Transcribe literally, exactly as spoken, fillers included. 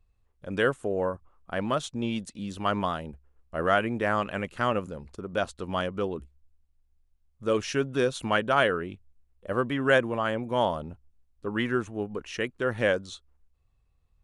and therefore I must needs ease my mind by writing down an account of them to the best of my ability. Though should this, my diary, ever be read when I am gone, the readers will but shake their heads